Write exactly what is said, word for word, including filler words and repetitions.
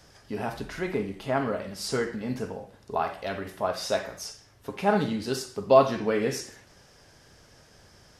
You have to trigger your camera in a certain interval, like every five seconds. For Canon users, the budget way is